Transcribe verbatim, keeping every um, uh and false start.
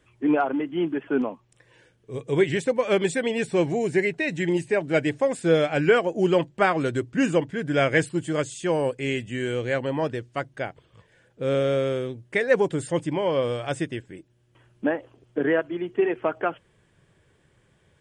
une armée digne de ce nom. Oui, justement, euh, Monsieur le ministre, vous héritez du ministère de la Défense euh, à l'heure où l'on parle de plus en plus de la restructuration et du réarmement des FACA. Euh, quel est votre sentiment euh, à cet effet? Mais réhabiliter les FACA,